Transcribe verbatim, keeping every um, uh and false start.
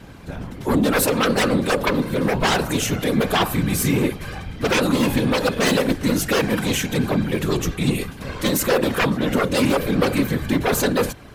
उन दिनों सलमान खान उनकी अपकमिंग फिल्म भारत की शूटिंग में काफी बिजी है। बता दूं ये फिल्म का पहले भी तीन स्केड्यूल की शूटिंग कंप्लीट हो चुकी है। तीन स्केड्यूल कंप्लीट होते ही ये फिल्म की फिफ्टी परसेंट